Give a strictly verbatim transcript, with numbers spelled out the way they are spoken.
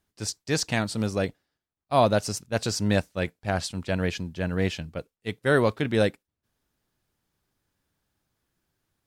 dis- discounts them as like, oh, that's just, that's just myth, like passed from generation to generation. But it very well could be like,